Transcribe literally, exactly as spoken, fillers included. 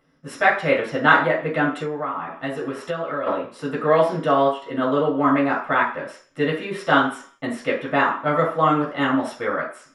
The spectators had not yet begun to arrive, as it was still early, so the girls indulged in a little warming-up practice, did a few stunts, and skipped about, overflowing with animal spirits.